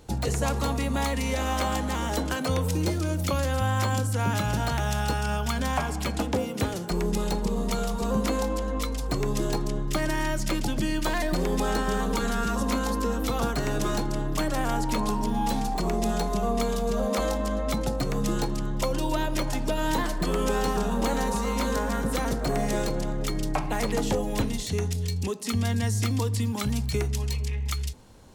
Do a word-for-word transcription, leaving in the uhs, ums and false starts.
Yes, I can be Mariana. I know feel wait for your answer when I ask you to be my woman, woman, woman, woman. When I ask you to be my woman, when I ask you to stay forever, when I ask you to be my woman, woman, woman. Oluwa mi ti gba àdúrà. When I see you answer prayer, like the show on the shit. Moti menesi, moti monike.